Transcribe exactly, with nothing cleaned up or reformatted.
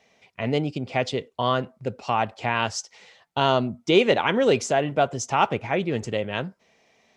and then you can catch it on the podcast. Um, David, I'm really excited about this topic. How are you doing today, man?